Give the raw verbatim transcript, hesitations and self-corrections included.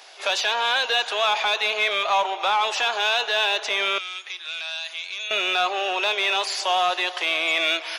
فشهادة أحدهم أربع شهادات بالله إنه لمن الصادقين